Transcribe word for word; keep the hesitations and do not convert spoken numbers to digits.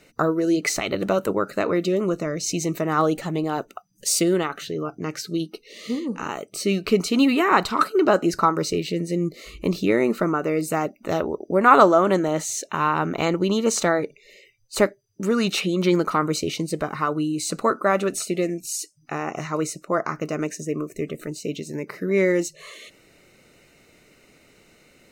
are really excited about the work that we're doing with our season finale coming up soon, actually next week, uh, to continue, yeah, talking about these conversations and, and hearing from others that, that we're not alone in this. Um, and we need to start, start really changing the conversations about how we support graduate students, uh, how we support academics as they move through different stages in their careers.